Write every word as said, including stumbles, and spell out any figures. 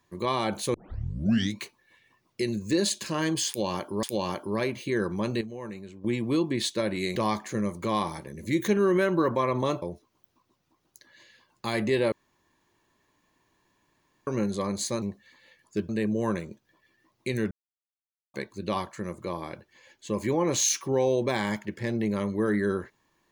God, so week in this time slot, slot right here, Monday mornings, we will be studying Doctrine of God. And if you can remember, about a month ago, I did a sermons on Sunday, the Monday morning, inner topic, the Doctrine of God. So if you want to scroll back, depending on where you're